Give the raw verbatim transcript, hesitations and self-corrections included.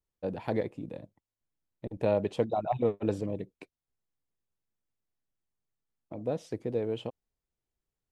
ده حاجة أكيدة يعني. أنت بتشجع الأهلي ولا الزمالك؟ بس كده يا باشا.